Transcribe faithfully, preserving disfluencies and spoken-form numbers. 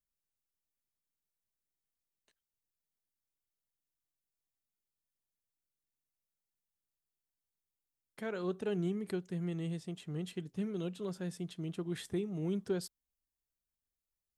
Cara, outro anime que eu terminei recentemente, que ele terminou de lançar recentemente, eu gostei muito, é